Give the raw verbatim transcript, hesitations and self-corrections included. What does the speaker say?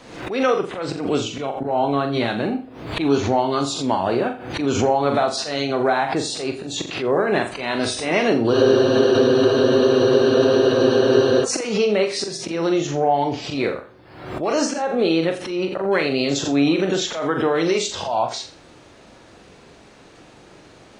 We know the president was wrong on Yemen. He was wrong on Somalia. He was wrong about saying Iraq is safe and secure, and Afghanistan, and let's say he makes this deal and he's wrong here. What does that mean if the Iranians, who we even discovered during these talks,